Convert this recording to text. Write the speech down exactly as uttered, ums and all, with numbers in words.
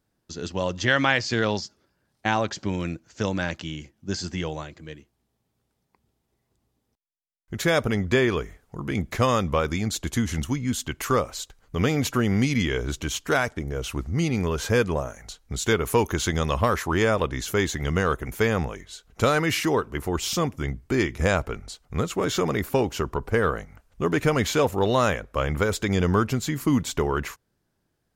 as well. Jeremiah Sirles, Alex Boone, Phil Mackey. This is the O-Line Committee. It's happening daily. We're being conned by the institutions we used to trust. The mainstream media is distracting us with meaningless headlines instead of focusing on the harsh realities facing American families. Time is short before something big happens, and that's why so many folks are preparing. They're becoming self-reliant by investing in emergency food storage.